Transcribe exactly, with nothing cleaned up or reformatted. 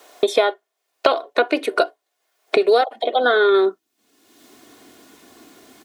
Indonesia tok, tapi juga di luar terkenal.